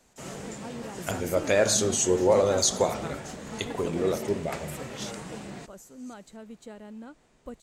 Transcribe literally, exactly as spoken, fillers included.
Aveva perso il suo ruolo nella squadra e quello la turbava.